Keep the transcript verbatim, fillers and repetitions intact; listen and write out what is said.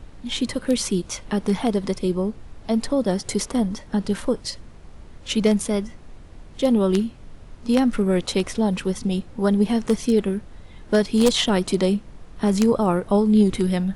She took her seat at the head of the table and told us to stand at the foot. She then said, "Generally, the Emperor takes lunch with me when we have the theater, but he is shy today, as you are all new to him."